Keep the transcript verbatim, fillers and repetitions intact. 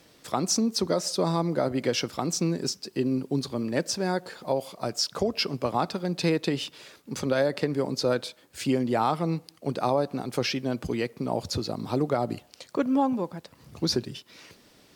Franzen zu Gast zu haben. Gabi Gesche-Franzen ist in unserem Netzwerk auch als Coach und Beraterin tätig. Und von daher kennen wir uns seit vielen Jahren und arbeiten an verschiedenen Projekten auch zusammen. Hallo Gabi. Guten Morgen, Burkhard. Grüße dich.